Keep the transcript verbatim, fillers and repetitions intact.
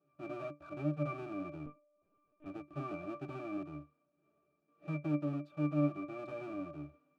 우리가 다른 사람의 눈으로, 배고픈 아이들의 눈으로, 해고된 청년 노동자의 눈으로